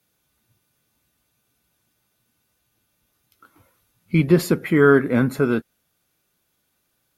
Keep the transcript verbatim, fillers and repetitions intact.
He disappeared into the